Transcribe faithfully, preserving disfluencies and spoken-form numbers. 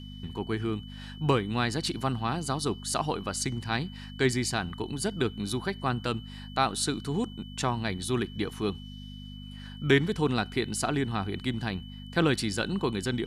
của quê hương. Bởi ngoài giá trị văn hóa, giáo dục, xã hội và sinh thái, cây di sản cũng rất được du khách quan tâm, tạo sự thu hút cho ngành du lịch địa phương. Đến với thôn Lạc Thiện, xã Liên Hòa, huyện Kim Thành, theo lời chỉ dẫn của người dân địa